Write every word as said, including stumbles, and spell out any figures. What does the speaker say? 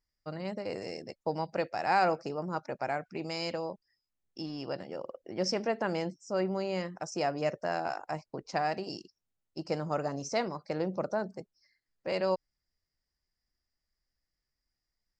de, de- de cómo preparar o qué íbamos a preparar primero. Y bueno, yo, yo siempre también soy muy eh, así abierta a escuchar y, y que nos organicemos, que es lo importante. Pero